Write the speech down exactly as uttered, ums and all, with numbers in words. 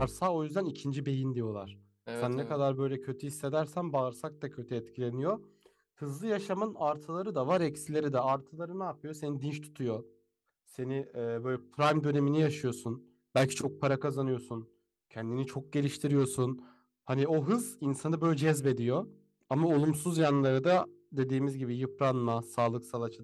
Bağırsağa o yüzden ikinci beyin diyorlar. Evet, Sen ne evet. kadar böyle kötü hissedersen bağırsak da kötü etkileniyor. Hızlı yaşamın artıları da var, eksileri de. Artıları ne yapıyor? Seni dinç tutuyor. Seni e, böyle prime dönemini yaşıyorsun. Belki çok para kazanıyorsun. Kendini çok geliştiriyorsun. Hani o hız insanı böyle cezbediyor. Ama olumsuz yanları da dediğimiz gibi yıpranma, sağlıksal açıdan